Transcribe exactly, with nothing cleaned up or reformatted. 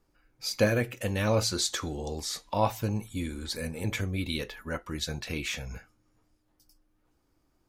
Static analysis tools often use an intermediate representation.